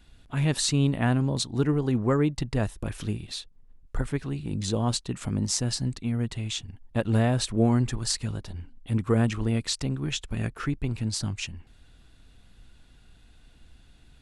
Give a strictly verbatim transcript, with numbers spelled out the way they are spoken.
I have seen animals literally worried to death by fleas, perfectly exhausted from incessant irritation, at last worn to a skeleton, and gradually extinguished by a creeping consumption.